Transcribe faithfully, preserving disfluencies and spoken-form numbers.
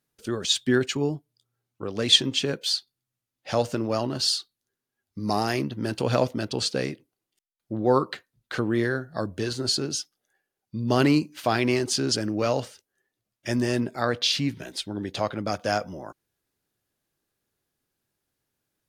through our spiritual, relationships, health and wellness, mind, mental health, mental state, work, career, our businesses, money, finances, and wealth, and then our achievements. We're going to be talking about that more.